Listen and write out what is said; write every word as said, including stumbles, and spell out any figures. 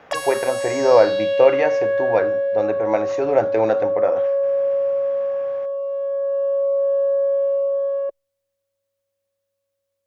Fue transferido al Vitória Setúbal, donde permaneció durante una temporada.